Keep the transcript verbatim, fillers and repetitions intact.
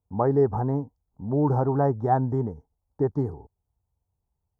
मैले भने, मूढहरूलाई ज्ञान दिने, त्यति हो।